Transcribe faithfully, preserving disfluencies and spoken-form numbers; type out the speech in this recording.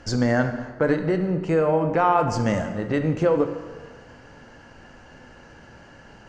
men, but it didn't kill God's men. It didn't kill the